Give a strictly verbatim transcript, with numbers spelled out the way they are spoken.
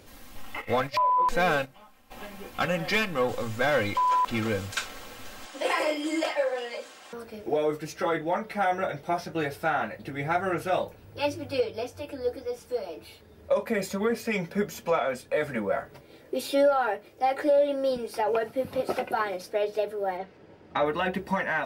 one fan, and in general a very room. Literally. Okay. Well, we've destroyed one camera and possibly a fan. Do we have a result? Yes, we do. Let's take a look at this footage. Okay, so we're seeing poop splatters everywhere. We sure are. That clearly means that when poop hits the fan, it spreads everywhere. I would like to point out